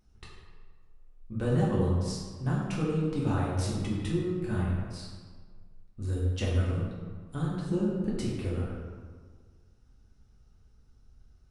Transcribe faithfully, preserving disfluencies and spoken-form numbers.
Benevolence naturally divides into two kinds, the general and the particular.